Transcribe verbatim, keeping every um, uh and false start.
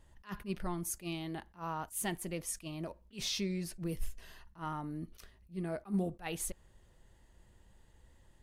acne-prone skin, uh, sensitive skin, or issues with, um, you know, a more basic